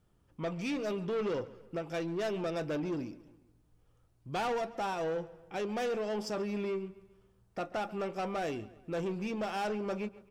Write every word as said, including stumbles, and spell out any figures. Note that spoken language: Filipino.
maging ang dulo ng kanyang mga daliri. Bawat tao ay mayroong sariling tatak ng kamay na hindi maaring maging